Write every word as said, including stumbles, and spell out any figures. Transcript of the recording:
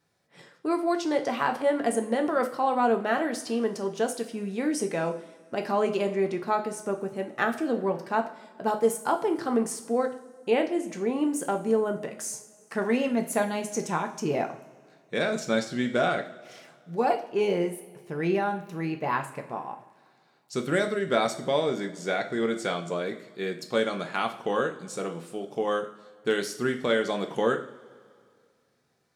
We were fortunate to have him as a member of Colorado Matters team until just a few years ago. My colleague Andrea Dukakis spoke with him after the World Cup about this up-and-coming sport and his dreams of the Olympics. Kareem, it's so nice to talk to you. Yeah, it's nice to be back. What is three-on-three basketball? So three-on-three basketball is exactly what it sounds like. It's played on the half court instead of a full court. There's three players on the court.